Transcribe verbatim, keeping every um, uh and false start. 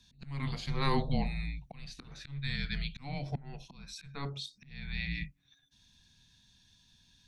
temas relacionados con, con instalación de, de micrófonos o de setups, eh, de,